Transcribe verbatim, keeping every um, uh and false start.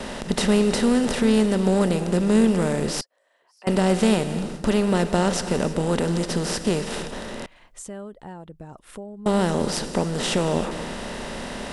Between two and three in the morning the moon rose, and I then, putting my basket aboard a little skiff, sailed out about four miles from the shore.